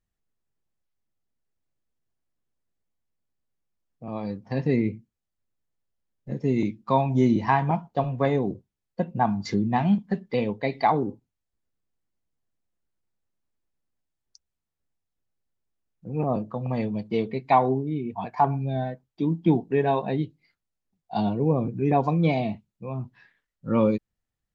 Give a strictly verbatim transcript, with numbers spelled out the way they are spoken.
Rồi thế thì thế thì con gì hai mắt trong veo, thích nằm sưởi nắng, thích trèo cây câu? Đúng rồi, con mèo mà trèo cây câu cái gì hỏi thăm ờ, chú chuột đi đâu ấy. Ờ đúng rồi, đi đâu vắng nhà đúng không? Rồi